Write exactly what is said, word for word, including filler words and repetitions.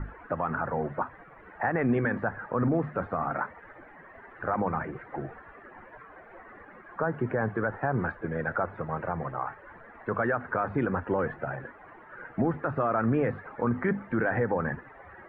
mutta vanha rouva. Hänen nimensä on Mustasaara. Ramona ihkuu. Kaikki kääntyvät hämmästyneinä katsomaan Ramonaa, joka jatkaa silmät loistaen. Mustasaaran mies on kyttyrähevonen,